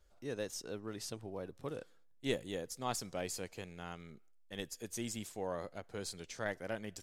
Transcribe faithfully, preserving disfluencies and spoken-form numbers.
Yeah, that's a really simple way to put it. Yeah, yeah, it's nice and basic, and um, and it's it's easy for a, a person to track. They don't need to